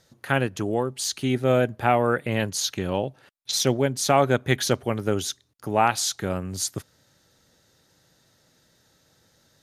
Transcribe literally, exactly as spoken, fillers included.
kind of dwarfs Kiva in power and skill. So when Saga picks up one of those glass guns, the